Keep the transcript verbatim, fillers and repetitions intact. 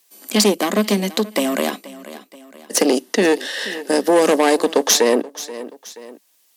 Ja siitä on rakennettu teoria. Se liittyy vuorovaikutukseen